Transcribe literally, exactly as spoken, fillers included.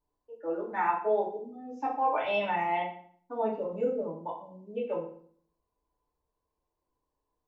Kiểu lúc nào cô cũng support bọn em mà, xong rồi kiểu như kiểu bọn như kiểu